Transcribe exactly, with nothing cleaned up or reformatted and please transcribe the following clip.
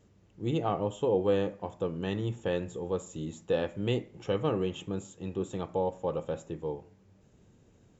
we are also aware of the many fans overseas that have made travel arrangements into Singapore for the festival